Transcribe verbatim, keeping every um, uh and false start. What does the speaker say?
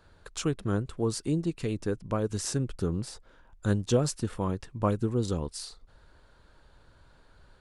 Treatment was indicated by the symptoms and justified by the results.